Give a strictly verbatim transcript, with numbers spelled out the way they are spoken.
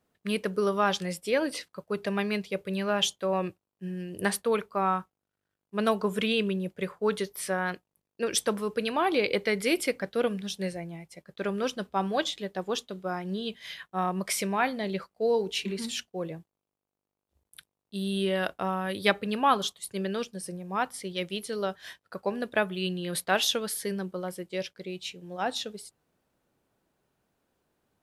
Мне это было важно сделать. В какой-то момент я поняла, что, м, настолько много времени приходится ну, чтобы вы понимали, это дети, которым нужны занятия, которым нужно помочь для того, чтобы они, а, максимально легко учились в Мгм. школе. И, а, я понимала, что с ними нужно заниматься, и я видела, в каком направлении. У старшего сына была задержка речи, у младшего с